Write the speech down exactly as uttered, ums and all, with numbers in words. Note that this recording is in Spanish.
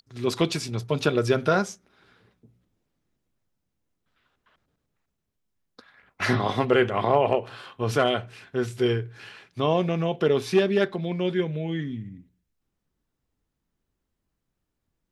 los coches y nos ponchan las llantas. No, hombre, no. O sea, este, no, no, no, pero sí había como un odio muy,